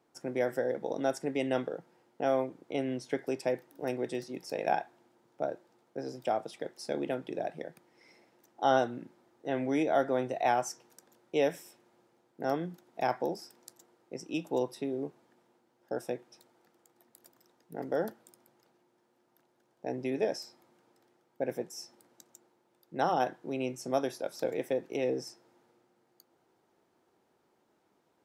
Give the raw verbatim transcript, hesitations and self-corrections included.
It's going to be our variable, and that's going to be a number. Now, in strictly typed languages, you'd say that, but this is JavaScript, so we don't do that here. Um, and we are going to ask if num apples is equal to perfect number, then do this. But if it's not, we need some other stuff. So if it is